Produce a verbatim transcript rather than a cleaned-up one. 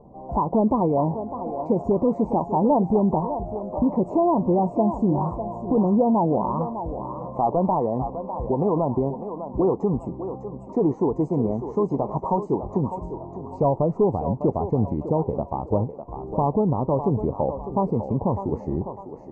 法官大人，这些都是小凡乱编的，你可千万不要相信啊，不能冤枉我啊！法官大人，我没有乱编，我有证据，这里是我这些年收集到他抛弃我的证据。小凡说完，就把证据交给了法官。法官拿到证据后，发现情况属实。